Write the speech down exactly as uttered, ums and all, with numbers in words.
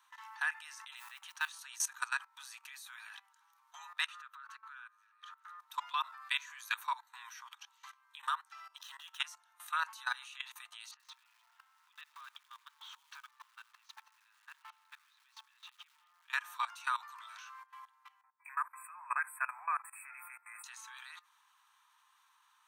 Herkes elindeki taş sayısı kadar bu zikri söyler. On beş defa tekrar edilir. Toplam beş yüz defa okunmuş olur. İmam ikinci kez Fatiha-i Şerife diye ses verir. Bu defa imamın sol tarafından tespit edilenler ve özü besmele çekip birer Fatiha okurlar. İmam son olarak Salavat-ı Şerife diye ses verir.